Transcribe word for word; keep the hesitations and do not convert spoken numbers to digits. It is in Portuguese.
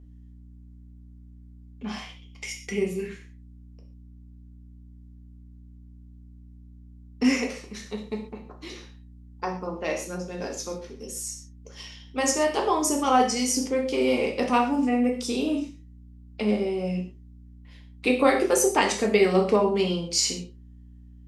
Ai, que tristeza. Acontece nas melhores famílias. Mas foi até bom você falar disso, porque eu tava vendo aqui, é, que cor que você tá de cabelo atualmente?